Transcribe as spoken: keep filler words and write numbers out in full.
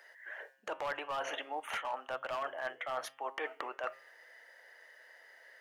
The body was removed from the ground and transported to the